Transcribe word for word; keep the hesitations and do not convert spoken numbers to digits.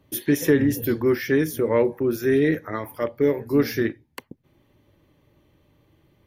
Le spécialiste gaucher sera opposé à un frappeur gaucher.